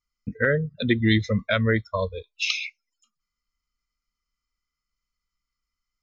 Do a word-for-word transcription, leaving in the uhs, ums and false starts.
and earned a degree from Emory College.